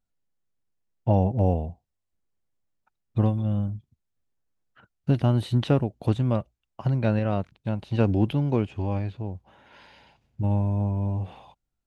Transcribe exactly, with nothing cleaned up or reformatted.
어, 어. 그러면, 근데 나는 진짜로 거짓말 하는 게 아니라 그냥 진짜 모든 걸 좋아해서, 뭐,